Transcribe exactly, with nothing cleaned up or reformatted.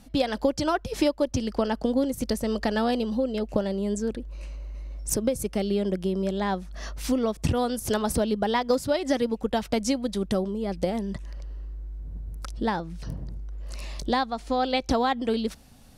pia na koti na otifi hiyo koti ilikuwa na kunguni, sitasemekana wewe ni mhuni au uko na nia nzuri. So basically hiyo ndo game ya love, full of thrones na maswali balaga. Usiwahi jaribu kutafuta jibu juu utaumia at the end. Love. Love a four letter word ndo ili